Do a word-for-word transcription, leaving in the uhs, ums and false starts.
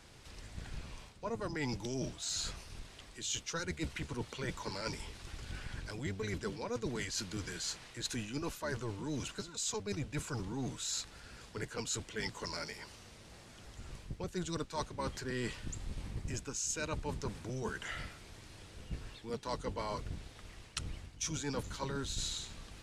One of our main goals is to try to get people to play Konami. And we believe that one of the ways to do this is to unify the rules, because there's so many different rules when it comes to playing Konami. One thing we're going to talk about today is the setup of the board. We're going to talk about choosing of colors,